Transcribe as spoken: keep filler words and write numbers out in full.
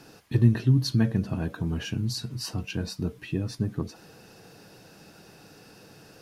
It includes McEntire commissions such as the Piers Nichols.